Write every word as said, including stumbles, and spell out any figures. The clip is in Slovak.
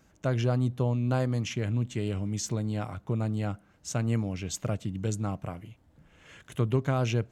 takže ani to najmenšie hnutie jeho myslenia a konania sa nemôže stratiť bez nápravy. Kto dokáže